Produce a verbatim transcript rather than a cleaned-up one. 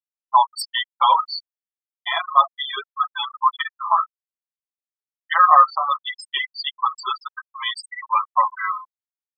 called the speed codes and must be used with difficulty to learn. Here are some of the escape sequences that the P A C E one program